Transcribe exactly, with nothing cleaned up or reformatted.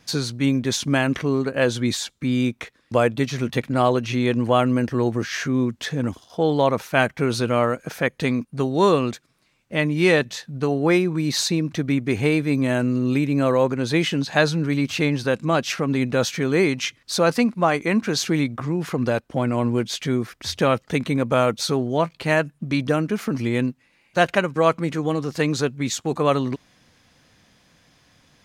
is being dismantled as we speak by digital technology, environmental overshoot, and a whole lot of factors that are affecting the world. And yet, the way we seem to be behaving and leading our organizations hasn't really changed that much from the industrial age. So I think my interest really grew from that point onwards to start thinking about, so what can be done differently? And that kind of brought me to one of the things that we spoke about a little